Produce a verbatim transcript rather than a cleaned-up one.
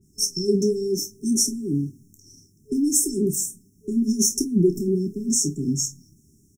ideas, and so on. In a sense, one has two become participants.